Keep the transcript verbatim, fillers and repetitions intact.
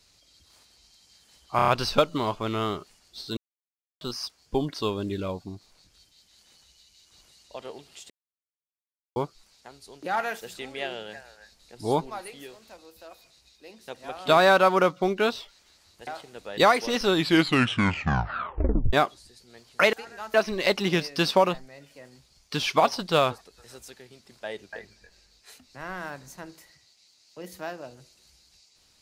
Ah, das hört man auch, wenn er... Das pumpt so, wenn die laufen. Oh, da unten steht... Wo? Ganz unten. Ja, da, da stehen mehrere. Ganz wo? Mal links runter, Gustav. Links? Ja. Da, ja, da wo der Punkt ist. Ja, ja, ich sehe es, ich sehe es, ich sehe es. Ja. Ey, das sind etliches, das vor der... Das schwarze da. Das hat sogar hinten beide. Ah, das sind... Wo ist Weiber?